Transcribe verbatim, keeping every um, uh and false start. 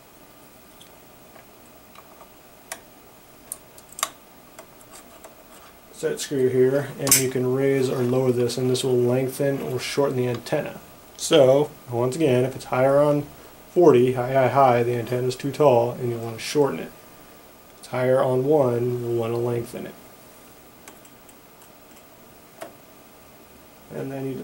set screw here, and you can raise or lower this, and this will lengthen or shorten the antenna. So once again, if it's higher on forty, high, high, high, the antenna is too tall and you'll want to shorten it. If it's higher on one, you'll want to lengthen it. And then you